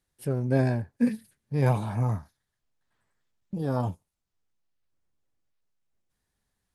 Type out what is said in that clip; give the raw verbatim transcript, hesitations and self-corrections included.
ですよね。いや、いや、